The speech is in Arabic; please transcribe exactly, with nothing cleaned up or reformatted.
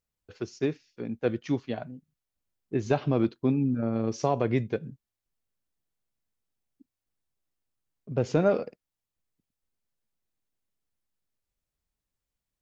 في الصيف انت بتشوف يعني الزحمة بتكون آه، صعبة جدا. بس انا